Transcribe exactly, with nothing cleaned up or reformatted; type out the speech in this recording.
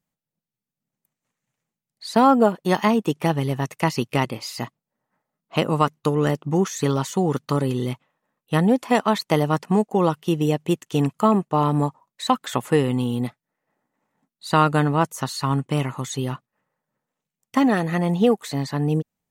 Saaga ja äiti kävelevät käsi kädessä. He ovat tulleet bussilla suurtorille ja nyt he astelevat mukulakiviä pitkin kampaamo saksofööniin. Saagan vatsassa on perhosia. Tänään hänen hiuksensa nimi